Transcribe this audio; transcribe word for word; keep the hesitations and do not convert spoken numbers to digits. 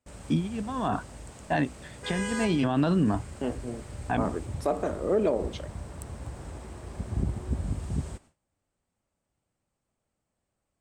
İyiyim ama yani kendime iyiyim, anladın mı? Hı hı. Yani, Abi zaten öyle olacak.